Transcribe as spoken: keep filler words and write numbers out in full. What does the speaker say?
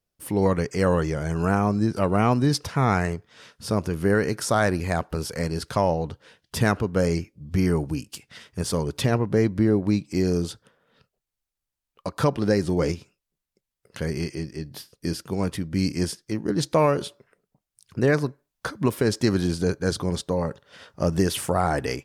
Florida area. And around this, around this time, something very exciting happens, and it's called Tampa Bay Beer Week. And so the Tampa Bay Beer Week is a couple of days away. Okay, it, it it's it's going to be it's it really starts. There's a couple of festivities that, that's going to start uh, this Friday.